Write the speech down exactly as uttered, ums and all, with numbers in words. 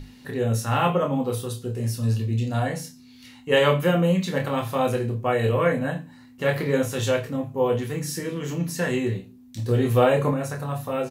criança abra a mão das suas pretensões libidinais. E aí, obviamente, vem aquela fase ali do pai herói, né? Que a criança, já que não pode vencê-lo, junte-se a ele. Então ele vai e começa aquela fase